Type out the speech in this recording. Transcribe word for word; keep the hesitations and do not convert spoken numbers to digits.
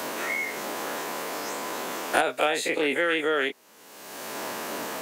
Uh, basically very, very